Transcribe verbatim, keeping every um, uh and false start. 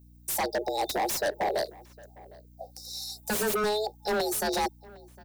psychedelic care sweet party. This is not a message of